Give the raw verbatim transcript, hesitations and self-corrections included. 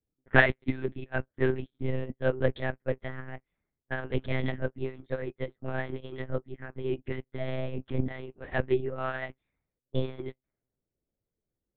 subscribe to the upcoming videos to look out for that. Um, again, I hope you enjoyed this one, and I hope you have a good day, good night, wherever you are, and